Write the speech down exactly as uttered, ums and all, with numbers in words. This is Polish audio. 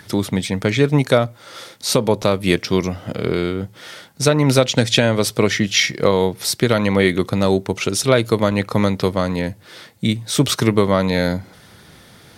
To ósmy dzień października, sobota, wieczór. Zanim zacznę, chciałem Was prosić o wspieranie mojego kanału poprzez lajkowanie, komentowanie i subskrybowanie.